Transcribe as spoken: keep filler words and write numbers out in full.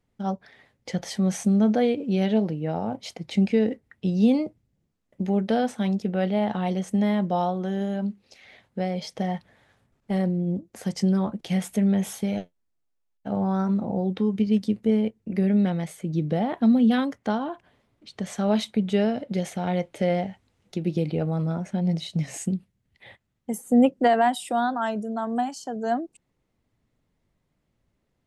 çatışmasında da yer alıyor. İşte çünkü Yin burada sanki böyle ailesine bağlı ve işte em, saçını kestirmesi o an olduğu biri gibi görünmemesi gibi, ama Yang da işte savaş gücü, cesareti gibi geliyor bana. Sen ne düşünüyorsun? Kesinlikle ben şu an aydınlanma yaşadım.